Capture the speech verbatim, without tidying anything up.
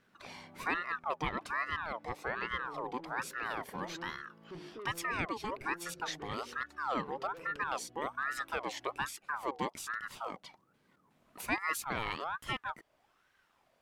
Folgend mit der Autorin und der Formerin Judith Rosmeier vorstellen. Dazu habe ich ein kurzes Gespräch mit ihr und dem Komponisten und Musiker des Stückes Uwe Dirksen geführt. Für Rosmeier,